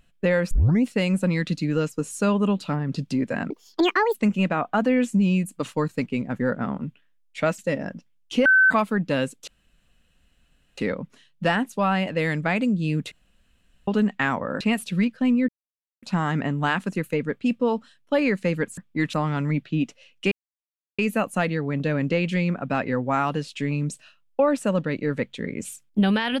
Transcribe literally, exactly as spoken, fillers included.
There are so many things on your to-do list with so little time to do them. And you're always thinking about others' needs before thinking of your own. Trust and Kim Crawford does too. That's why they're inviting you to Golden Hour, a chance to reclaim your time and laugh with your favorite people, play your favorite your song on repeat, gaze outside your window and daydream about your wildest dreams, or celebrate your victories. No matter